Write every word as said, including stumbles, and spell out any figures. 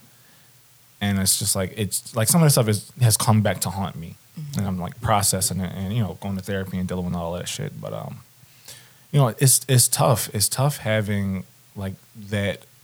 And it's just like, it's like some of the stuff is, has come back to haunt me. Mm-hmm. And I'm like processing it and, you know, going to therapy and dealing with all that shit. But, um, you know, it's, it's tough. It's tough having like that